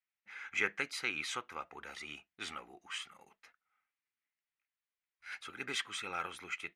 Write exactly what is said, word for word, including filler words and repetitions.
že teď se jí sotva podaří znovu usnout. Co kdyby zkusila rozluštit